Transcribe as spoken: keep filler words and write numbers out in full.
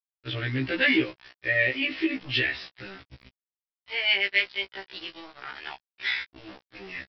me sono inventata io, eh, Infinite Jest. È vegetativo, ma no. No, niente.